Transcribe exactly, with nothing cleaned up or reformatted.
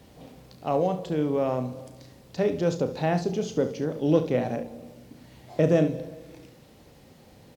I want to um, take just a passage of Scripture, look at it, and then